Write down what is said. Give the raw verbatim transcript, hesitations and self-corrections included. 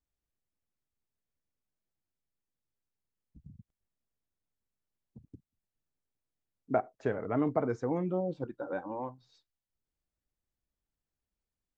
Va, chévere, dame un par de segundos, ahorita veamos.